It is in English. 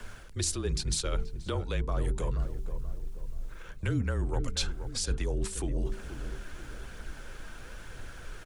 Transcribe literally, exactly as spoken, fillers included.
Mister Linton, sir, don't lay by your gun. No, no, Robert, said the old fool.